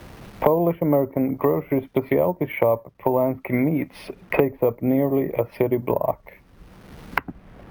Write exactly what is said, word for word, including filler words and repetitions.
Polish-American grocery specialty shop Polansky Meats takes up nearly a city block.